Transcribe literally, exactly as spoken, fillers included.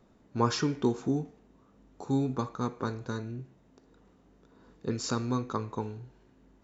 Mushroom Tofu Kuih Bakar Pandan and Sambal Kangkong